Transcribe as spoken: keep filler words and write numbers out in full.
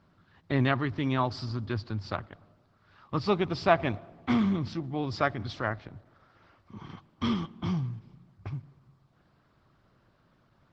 and everything else is a distant second. Let's look at the second Super Bowl, the second distraction.